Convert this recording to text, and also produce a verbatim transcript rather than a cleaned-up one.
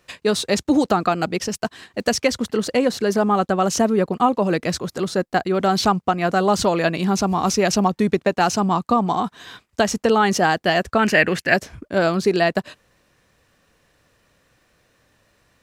jos edes puhutaan kannabiksesta. Että tässä keskustelussa ei ole sillä samalla tavalla sävyjä kuin alkoholikeskustelussa, että juodaan champagnea tai lasolia, niin ihan sama asia, sama tyypit vetää samaa kamaa. Tai sitten lainsäätäjät, kansanedustajat on silleen, että